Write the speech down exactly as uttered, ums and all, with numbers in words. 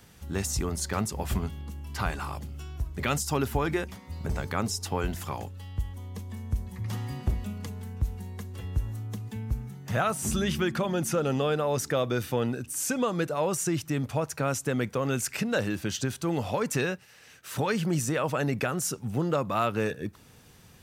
lässt sie uns ganz offen teilhaben. Eine ganz tolle Folge mit einer ganz tollen Frau. Herzlich willkommen zu einer neuen Ausgabe von Zimmer mit Aussicht, dem Podcast der McDonald's Kinderhilfe Stiftung. Heute freue ich mich sehr auf eine ganz wunderbare